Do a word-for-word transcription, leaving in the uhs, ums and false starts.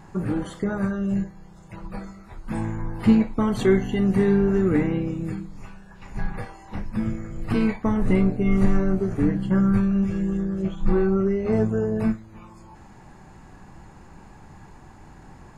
blue sky. Keep on searching through the rain. Keep on thinking of the good times. Will they ever